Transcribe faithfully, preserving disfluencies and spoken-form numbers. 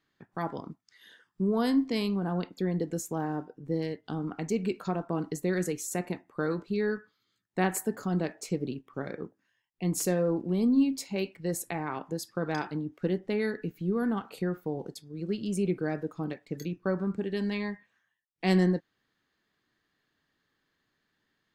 a problem. One thing when I went through and did this lab that um, I did get caught up on is there is a second probe here. That's the conductivity probe. And so when you take this out, this probe out, and you put it there, if you are not careful, it's really easy to grab the conductivity probe and put it in there. And then the